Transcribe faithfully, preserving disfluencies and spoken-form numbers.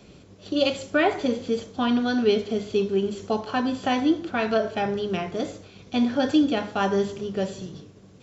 He expressed his disappointment with his siblings for publicising private family matters and hurting their father's legacy